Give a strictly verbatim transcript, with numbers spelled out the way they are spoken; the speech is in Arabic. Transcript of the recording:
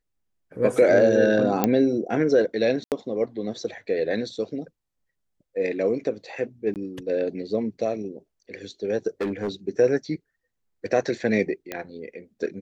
بس فكر آه آه، عامل عامل زي العين السخنة، برضو نفس الحكاية. العين السخنة آه لو انت بتحب النظام بتاع ال- الهوستبات- الهوسبيتاليتي بتاعت الفنادق، يعني انت